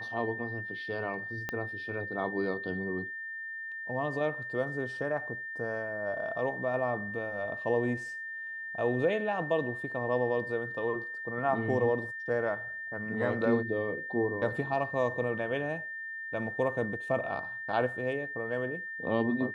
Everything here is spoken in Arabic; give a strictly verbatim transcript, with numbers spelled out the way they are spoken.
اصحابك مثلا في الشارع، لما تنزل تلعب في الشارع تلعبوا ايه او تعملوا ايه؟ وانا صغير كنت بنزل الشارع، كنت آه، اروح بقى العب آه، خلاويص، او زي اللعب برضه في كهربا برضه زي ما انت قلت، كنا بنلعب كوره امم. برضه في الشارع، كان ما جامد قوي. اكيد ده كان كورة. في حركه كنا بنعملها لما الكوره كانت بتفرقع، عارف ايه هي كنا بنعمل ايه؟ اه،